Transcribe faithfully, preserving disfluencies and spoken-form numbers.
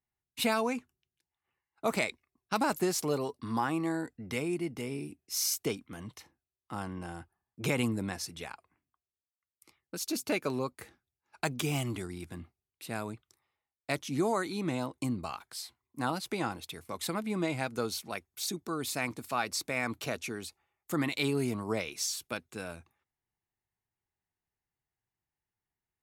shall we? Okay, how about this little minor day-to-day statement on uh, getting the message out? Let's just take a look, a gander even, shall we, at your email inbox. Now, let's be honest here, folks. Some of you may have those, like, super sanctified spam catchers from an alien race, but, uh...